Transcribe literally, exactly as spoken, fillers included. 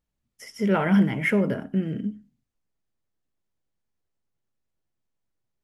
其实老人很难受的。嗯